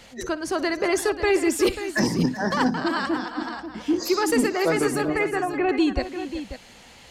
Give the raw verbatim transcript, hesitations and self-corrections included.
Quando sono delle belle sorprese, sì. Ci fosse delle sorprese non gradite.